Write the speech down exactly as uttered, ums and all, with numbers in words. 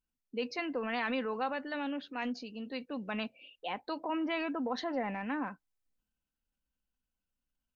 দেখছেন তো, মানে আমি রোগা পাতলা মানুষ মানছি, কিন্তু একটু মানে এত কম জায়গায় তো বসা যায় না না।